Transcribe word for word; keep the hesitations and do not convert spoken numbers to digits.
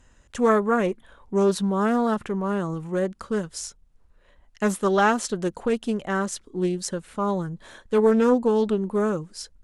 To our right rose mile after mile of red cliffs. As the last of the quaking asp leaves have fallen, there were no golden groves.